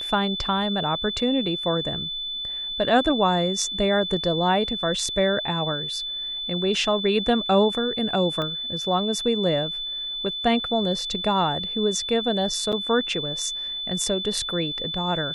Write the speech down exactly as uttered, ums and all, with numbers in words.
find time and opportunity for them. But otherwise they are the delight of our spare hours, and we shall read them over and over as long as we live, with thankfulness to God who has given us so virtuous and so discreet a daughter.